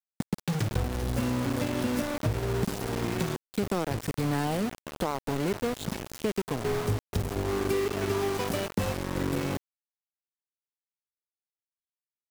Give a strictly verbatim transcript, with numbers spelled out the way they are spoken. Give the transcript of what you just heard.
Και τώρα ξεκινάει το απολύτως σχετικό.